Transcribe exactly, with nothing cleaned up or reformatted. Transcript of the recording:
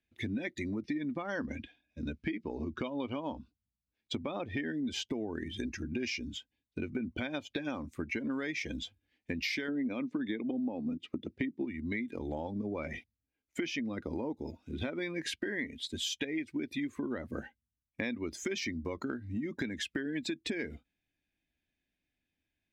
connecting with the environment and the people who call it home. It's about hearing the stories and traditions that have been passed down for generations and sharing unforgettable moments with the people you meet along the way. Fishing like a local is having an experience that stays with you forever. And with Fishing Booker, you can experience it too.